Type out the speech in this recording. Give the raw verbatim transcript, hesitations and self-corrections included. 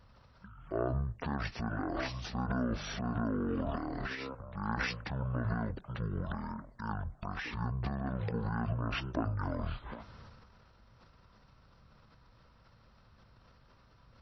Antes de las cero cero horas de este uno de octubre, el presidente del gobierno español